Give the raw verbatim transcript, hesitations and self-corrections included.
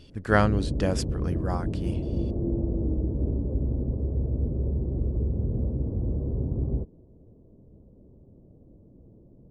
The ground was desperately rocky.